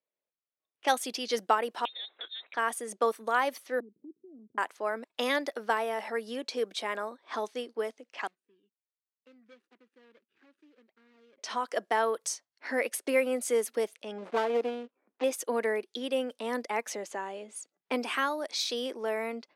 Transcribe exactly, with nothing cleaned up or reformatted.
Kelsey teaches body positivity classes both live through her platform and via her YouTube channel, Healthy with Kelsey. In this episode, Kelsey and I talk about her experiences with anxiety, disordered eating and exercise, and how she learned